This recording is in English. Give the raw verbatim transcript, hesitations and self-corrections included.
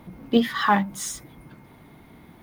beef hearts